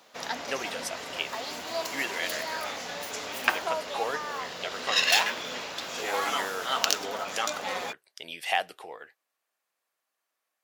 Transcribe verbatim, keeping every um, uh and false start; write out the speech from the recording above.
Nobody does that with cable. You either enter it or not. You either cut the cord, never cut it back, or you're on the road on down the cord, and you've had the cord.